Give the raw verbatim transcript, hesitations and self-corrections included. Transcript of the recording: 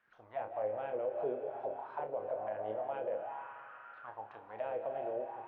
ผมอยากไปมากแล้วคือผมคาดหวังกับงานนี้มากๆเลยทำไมผมถึงไม่ได้ก็ไม่รู้